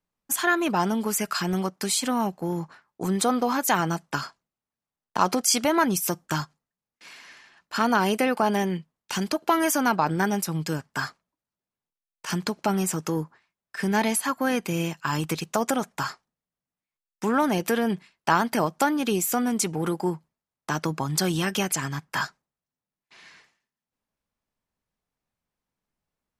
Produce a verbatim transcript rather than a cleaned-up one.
사람이 많은 곳에 가는 것도 싫어하고 운전도 하지 않았다. 나도 집에만 있었다. 반 아이들과는 단톡방에서나 만나는 정도였다. 단톡방에서도 그날의 사고에 대해 아이들이 떠들었다. 물론 애들은 나한테 어떤 일이 있었는지 모르고 나도 먼저 이야기하지 않았다.